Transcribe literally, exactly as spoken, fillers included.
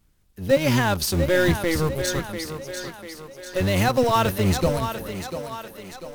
They have some very favorable circumstances, and they have a lot of things going for them.